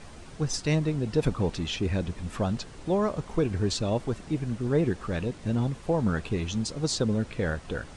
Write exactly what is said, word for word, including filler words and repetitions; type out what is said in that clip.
Withstanding the difficulties she had to confront, Laura acquitted herself with even greater credit than on former occasions of a similar character.